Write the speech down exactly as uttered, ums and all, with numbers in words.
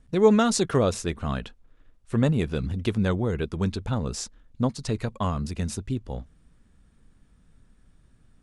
"They will massacre us," they cried, for many of them had given their word at the Winter Palace not to take up arms against the people.